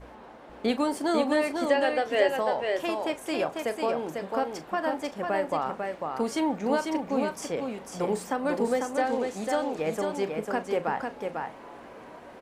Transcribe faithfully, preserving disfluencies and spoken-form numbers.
이 군수는 오늘 기자간담회에서 케이티엑스 역세권 복합 특화단지 개발과 도심 융합특구 유치, 농수산물 도매시장 이전 예정지 복합 개발,